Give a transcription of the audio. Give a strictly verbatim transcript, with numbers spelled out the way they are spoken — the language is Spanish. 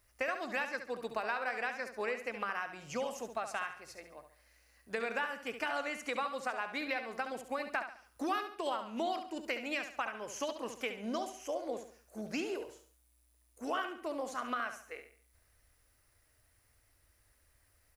Te damos gracias por tu palabra, gracias por este maravilloso pasaje, Señor. De verdad que cada vez que vamos a la Biblia nos damos cuenta cuánto amor tú tenías para nosotros que no somos judíos. Cuánto nos amaste.